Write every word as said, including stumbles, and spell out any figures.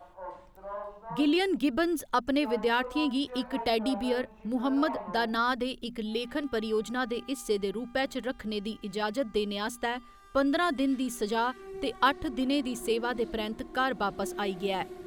Gillian gibbons अपने विद्यार्थियें गी इक टेडी बियर, मुहम्मद दा नांऽ दे इक लेखन परियोजना दे हिस्से दे रूपै च रक्खने दी इजाजत देने आस्तै पंदरां दिन दी स'जा ते अट्ठ दिनें दी सेवा दे परैंत्त घर बापस आई गेआ ऐ।